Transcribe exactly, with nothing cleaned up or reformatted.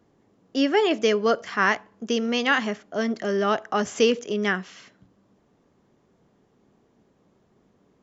even if they worked hard they may not have earned a lot or saved enough